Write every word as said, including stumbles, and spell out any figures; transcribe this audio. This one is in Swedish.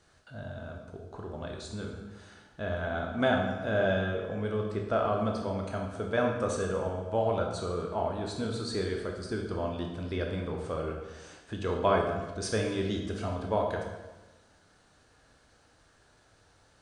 eh, på corona just nu. Eh, men eh, om vi då tittar allmänt vad man kan förvänta sig då av valet, så ja, just nu så ser det ju faktiskt ut att vara en liten ledning då för, för Joe Biden. Det svänger ju lite fram och tillbaka.